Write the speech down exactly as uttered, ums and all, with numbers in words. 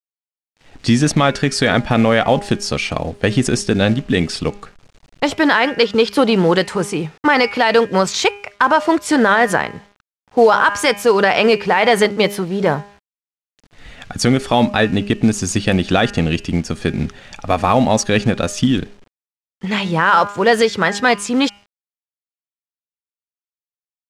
Dieses Mal trägst du ja ein paar neue Outfits zur Schau. Welches ist denn dein Lieblingslook? Ich bin eigentlich nicht so die Modetussi. Meine Kleidung muss schick, aber funktional sein. Hohe Absätze oder enge Kleider sind mir zuwider. Als junge Frau im alten Ägypten ist es sicher nicht leicht, den richtigen zu finden. Aber warum ausgerechnet Asil? Naja, obwohl er sich manchmal ziemlich